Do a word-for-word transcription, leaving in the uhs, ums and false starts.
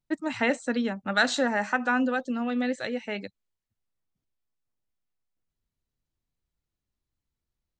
رتم الحياة السريع ما بقاش حد عنده وقت ان هو يمارس اي حاجة.